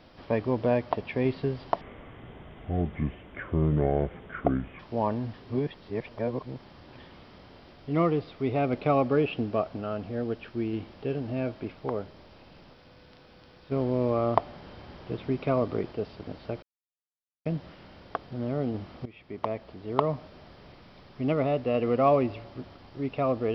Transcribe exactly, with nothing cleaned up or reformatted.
If I go back to traces, I'll just turn off trace one. Oops, you notice we have a calibration button on here, which we didn't have before. So we'll uh, just recalibrate this in a second. And there, and we should be back to zero. We never had that. It would always re recalibrate